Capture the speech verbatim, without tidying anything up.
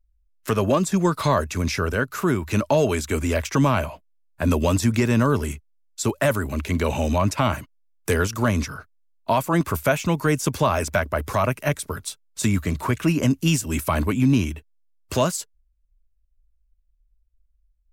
For the ones who work hard to ensure their crew can always go the extra mile, and the ones who get in early so everyone can go home on time, there's Grainger, offering professional-grade supplies backed by product experts so you can quickly and easily find what you need. Plus,